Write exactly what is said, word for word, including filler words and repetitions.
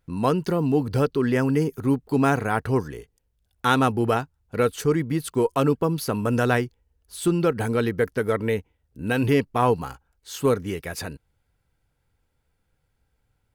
मन्त्रमुग्ध तुल्याउने रूपकुमार राठोडले आमाबुबा र छोरीबिचको अनुपम सम्बन्धलाई सुन्दर ढङ्गले व्यक्त गर्ने नन्हे पावमा स्वर दिएका छन्।